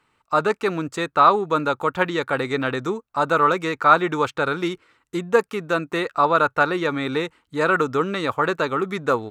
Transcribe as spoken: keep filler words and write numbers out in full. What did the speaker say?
ಅದಕ್ಕೆ ಮುಂಚೆ ತಾವು ಬಂದ ಕೊಠಡಿಯ ಕಡೆಗೆ ನಡೆದು ಅದರೊಳಗೆ ಕಾಲಿಡುವಷ್ಟರಲ್ಲಿ ಇದ್ದಕ್ಕಿದ್ದಂತೆ ಅವರ ತಲೆಯ ಮೇಲೆ ಎರಡು ದೊಣ್ಣೆಯ ಹೊಡೆತಗಳು ಬಿದ್ದವು.